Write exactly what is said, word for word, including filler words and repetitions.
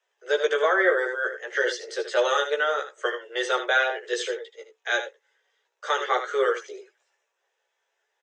The Godavari River enters into Telangana from Nizamabad district at Kanhakurthi.